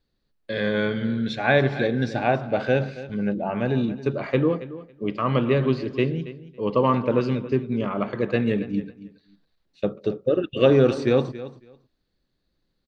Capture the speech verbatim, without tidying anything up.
أم، مش عارف، لأن ساعات بخاف من الأعمال اللي بتبقى حلوة ويتعمل ليها جزء تاني، وطبعا أنت لازم تبني على حاجة تانية جديدة، فبتضطر تغير سياق.